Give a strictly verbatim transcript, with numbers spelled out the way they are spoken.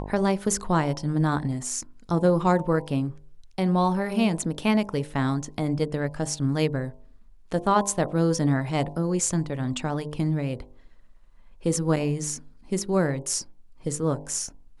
Her life was quiet and monotonous, although hard-working, and while her hands mechanically found and did their accustomed labor, the thoughts that rose in her head always centered on Charlie Kinraid. His ways, his words, his looks,